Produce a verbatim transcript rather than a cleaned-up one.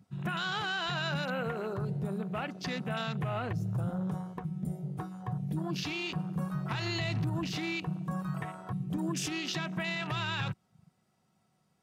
دلبر چه دبستم دوشی حل دوشی دوشی شفه